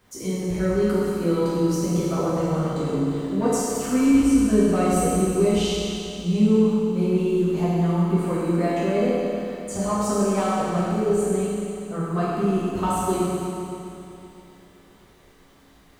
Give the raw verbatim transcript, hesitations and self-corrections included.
in the paralegal field who's thinking about what they want to do, what's three pieces of advice that you wish you maybe had known before you graduated to help somebody out that might be listening or might be possibly